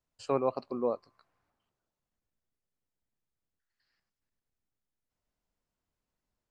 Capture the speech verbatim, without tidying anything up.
الشغل واخد كل وقتك.